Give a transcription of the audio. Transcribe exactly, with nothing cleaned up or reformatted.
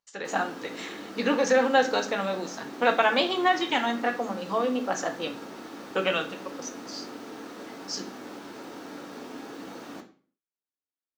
estresante. Yo creo que eso es una de las cosas que no me gustan. Pero para mí el gimnasio ya no entra como ni hobby ni pasatiempo, porque no tengo pasatiempos.